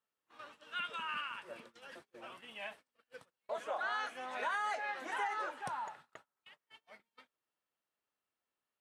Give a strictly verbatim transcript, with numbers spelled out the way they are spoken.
Poszło! Daj! Nie zejdę!